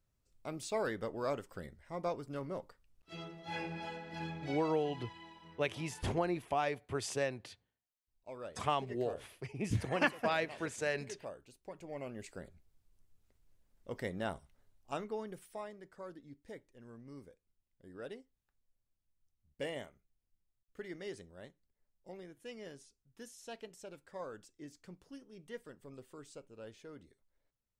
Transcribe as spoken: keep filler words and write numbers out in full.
I'm sorry, but we're out of cream. How about with no milk? World, like he's twenty-five percent All right, Tom Wolfe. He's twenty-five percent. Pick a card. Just point to one on your screen. Okay, now, I'm going to find the card that you picked and remove it. Are you ready? Bam. Pretty amazing, right? Only the thing is, this second set of cards is completely different from the first set that I showed you.